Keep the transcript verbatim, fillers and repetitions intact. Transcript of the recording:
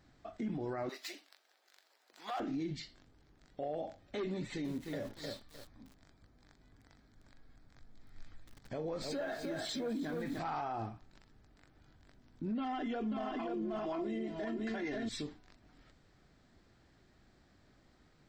immorality, marriage, or anything else. I was saying, na yama yama money and kayenso.